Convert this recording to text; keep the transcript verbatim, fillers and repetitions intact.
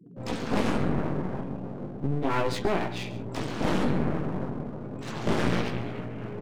Not a scratch.